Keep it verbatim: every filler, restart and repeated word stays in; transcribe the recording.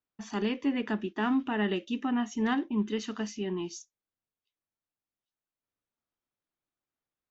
brazalete de capitán para el equipo nacional en tres ocasiones.